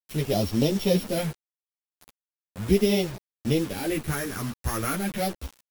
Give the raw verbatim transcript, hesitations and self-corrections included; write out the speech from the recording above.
Fläche aus Manchester. Bitte nehmt alle teil am Paulaner Cup.